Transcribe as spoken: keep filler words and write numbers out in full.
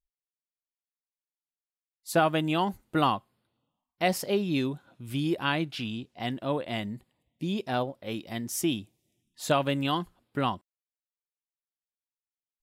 Sauvignon Blanc, S A U V I G N O N B L A N C, Sauvignon Blanc.